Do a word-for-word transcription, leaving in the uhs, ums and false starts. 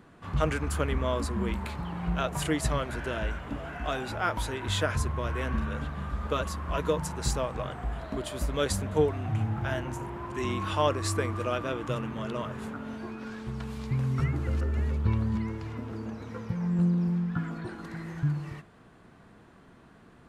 one hundred and twenty miles a week, uh, three times a day. I was absolutely shattered by the end of it, but I got to the start line, which was the most important and the hardest thing that I've ever done in my life.